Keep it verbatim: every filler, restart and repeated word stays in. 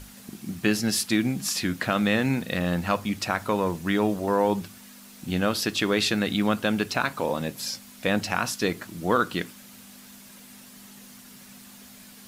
business students who come in and help you tackle a real world, you know, situation that you want them to tackle. And it's fantastic work. If